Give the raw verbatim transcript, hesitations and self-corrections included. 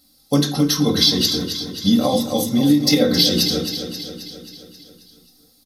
und Kulturgeschichte, wie auch auf Militärgeschichte.